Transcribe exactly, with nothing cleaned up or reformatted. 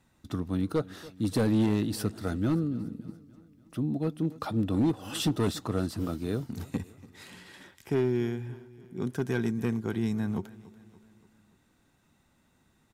들어보니까 이 자리에 있었더라면 좀 뭐가 좀 감동이 훨씬 더 있을 거라는 생각이에요. 네. 그 운터 델 린덴 거리에 있는